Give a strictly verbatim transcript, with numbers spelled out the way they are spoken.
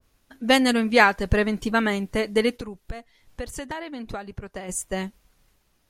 Vennero inviate preventivamente delle truppe per sedare eventuali proteste.